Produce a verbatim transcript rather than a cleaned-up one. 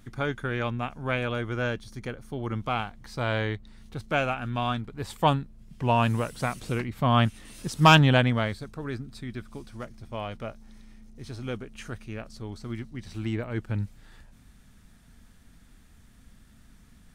pokery on that rail over there just to get it forward and back, so just bear that in mind. But this front blind works absolutely fine. It's manual anyway, so it probably isn't too difficult to rectify, but it's just a little bit tricky, that's all. So we, we just leave it open.